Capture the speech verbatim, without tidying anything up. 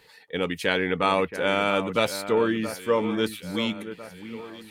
and I'll be chatting about uh, the best stories from this week.